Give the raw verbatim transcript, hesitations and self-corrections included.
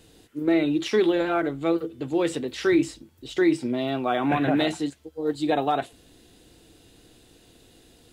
Man, you truly are the, vo the voice of the streets, the streets, man. Like, I'm on the message boards. You got a lot of